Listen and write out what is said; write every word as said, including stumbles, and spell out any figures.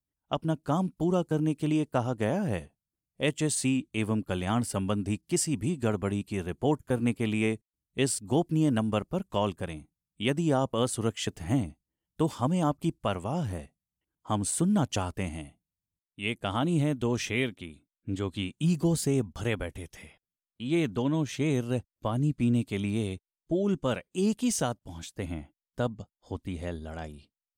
अपना काम पूरा करने के लिए कहा गया है। एचएससी एवं कल्याण संबंधी किसी भी गड़बड़ी की रिपोर्ट करने के लिए इस गोपनीय नंबर पर कॉल करें। यदि आप असुरक्षित हैं तो हमें आपकी परवाह है, हम सुनना चाहते हैं। ये कहानी है दो शेर की जो कि ईगो से भरे बैठे थे। ये दोनों शेर पानी पीने के लिए पूल पर एक ही साथ पहुंचते हैं, तब होती है लड़ाई।